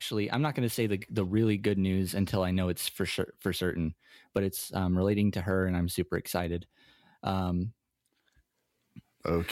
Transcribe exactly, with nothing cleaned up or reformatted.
actually, I'm not going to say the the really good news until I know it's for sure for certain, but it's um, relating to her, and I'm super excited. Um, okay.